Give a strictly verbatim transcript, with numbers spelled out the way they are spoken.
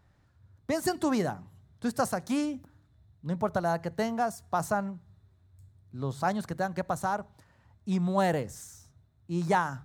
Piensa en tu vida. Tú estás aquí, no importa la edad que tengas, pasan los años que tengan que pasar y mueres. Y ya,